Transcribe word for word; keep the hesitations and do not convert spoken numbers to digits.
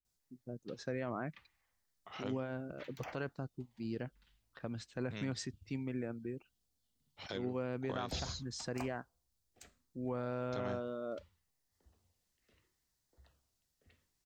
هتبقى سريعة معاك. حلو. والبطارية بتاعته كبيرة، خمسة آلاف ومية امم. وستين ملي أمبير. حلو. وبيدعم شحن كويس. السريع. و تمام.